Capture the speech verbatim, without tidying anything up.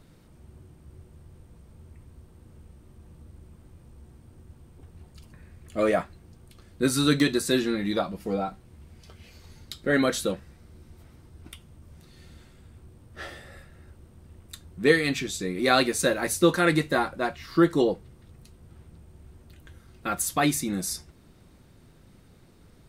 Oh yeah, this is a good decision to do that before that. Very much so. Very interesting. Yeah, like I said, I still kind of get that that trickle, that spiciness.